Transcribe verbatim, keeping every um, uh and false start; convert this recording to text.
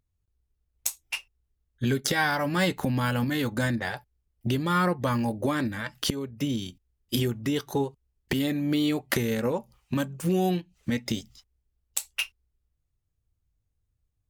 Lucaro ma i kumalo me Uganda gimaro bango gwana ki odi i odiko pien miyo kero madwong me tic.